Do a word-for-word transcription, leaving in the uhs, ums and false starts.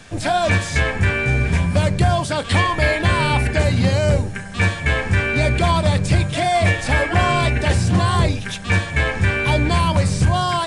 The girls are coming after you. You got a ticket to ride the snake, and now it's slide.